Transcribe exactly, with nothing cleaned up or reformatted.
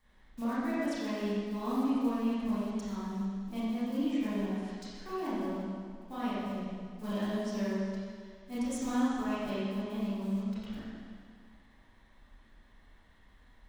Margaret was ready long before the appointed time, and had leisure enough to cry a little, quietly, when unobserved, and to smile brightly when anyone looked at her.